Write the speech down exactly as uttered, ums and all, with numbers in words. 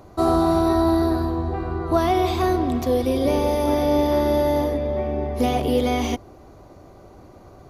والحمد لله لا إله